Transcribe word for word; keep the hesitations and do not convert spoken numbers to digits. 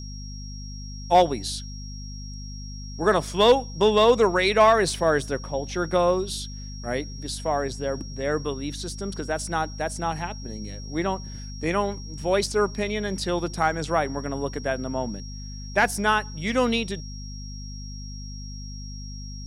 Always. We're going to float below the radar as far as their culture goes, right? As far as their their belief systems, because that's not that's not happening yet. We don't they don't voice their opinion until the time is right, and we're going to look at that in a moment. That's not, you don't need to